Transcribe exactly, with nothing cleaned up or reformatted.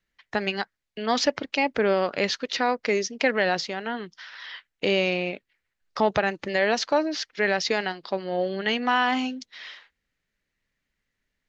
También, a- no sé por qué, pero he escuchado que dicen que relacionan, eh, como para entender las cosas, relacionan como una imagen